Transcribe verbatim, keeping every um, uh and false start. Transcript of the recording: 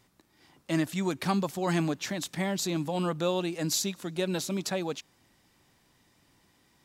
And if you would come before him with transparency and vulnerability and seek forgiveness, let me tell you what